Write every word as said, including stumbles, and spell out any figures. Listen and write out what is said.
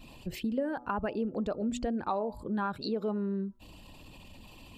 für viele, aber eben unter Umständen auch nach ihrem